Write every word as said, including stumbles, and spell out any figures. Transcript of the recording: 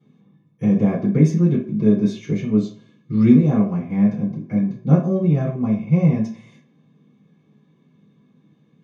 and that the, basically the, the the situation was really out of my hand, and and not only out of my hand,